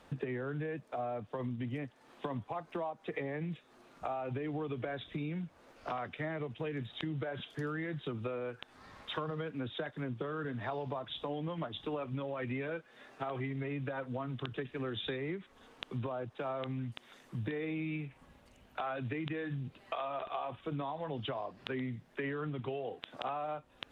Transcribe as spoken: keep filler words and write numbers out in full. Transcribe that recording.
They earned it uh, from begin from puck drop to end. Uh, they were the best team. Uh, Canada played its two best periods of the tournament in the second and third, and Hellebuyck stole them. I still have no idea how he made that one particular save, but um, they uh, they did uh, a phenomenal job. They they earned the gold. Uh,